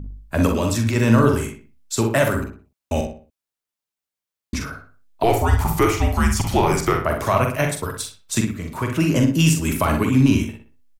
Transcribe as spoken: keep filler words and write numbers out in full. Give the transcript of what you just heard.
and the ones who get in early, so everyone won't. Offering professional-grade supplies backed by product experts, so you can quickly and easily find what you need.